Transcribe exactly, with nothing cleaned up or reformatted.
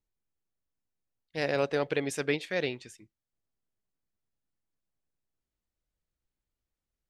É, ela tem uma premissa bem diferente, assim.